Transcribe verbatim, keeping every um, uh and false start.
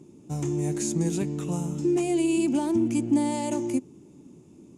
Jak jsi mi řekla, milý blankitné roky.